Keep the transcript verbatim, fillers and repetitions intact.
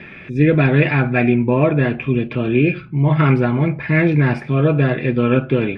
زیرا برای اولین بار در طول تاریخ ما همزمان پنج نسل‌ها را در ادارات داریم.